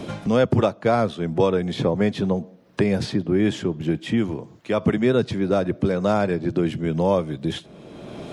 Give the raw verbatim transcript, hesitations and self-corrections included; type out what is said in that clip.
Não é por acaso, embora inicialmente não tenha sido esse o objetivo, que a primeira atividade plenária de dois mil e nove...